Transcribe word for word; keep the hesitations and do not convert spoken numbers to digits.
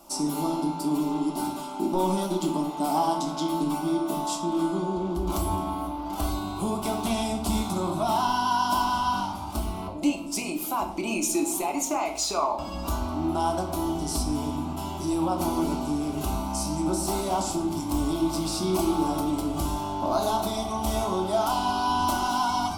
Observando tudo, morrendo de vontade de dormir contigo. O que eu tenho que provar? D J Fabrício Satisfaction. Nada aconteceu, eu amor a Deus. Se você achou que nem existiria aí, olha bem no meu olhar.